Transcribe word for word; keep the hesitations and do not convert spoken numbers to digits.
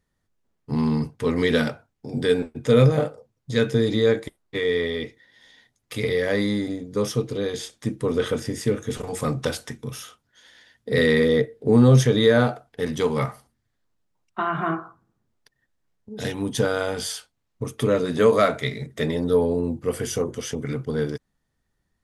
Mm, pues mira, de entrada ya te diría que, que que hay dos o tres tipos de ejercicios que son fantásticos. Eh, uno sería el yoga. Ajá. Hay muchas posturas de yoga que teniendo un profesor pues siempre le puedes decir.